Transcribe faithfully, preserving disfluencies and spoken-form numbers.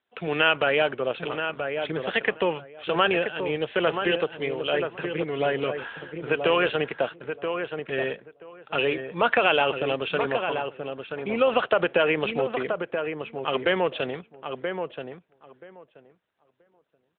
תמונה הבעיה הגדולה שלה, שהיא משחקת טוב. עכשיו מה, אני אנסה להסביר את עצמי, אולי תבין, אולי לא. זה תיאוריה שאני פיתחת. זה תיאוריה שאני פיתחת. הרי מה קרה לארסנל בשנים האחרונות? היא לא זכתה בתארים משמעותיים. הרבה מאוד שנים. הרבה מאוד שנים. הרבה מאוד שנים.